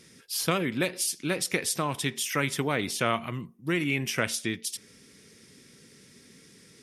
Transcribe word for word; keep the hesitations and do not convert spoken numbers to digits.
So let's let's get started straight away. So I'm really interested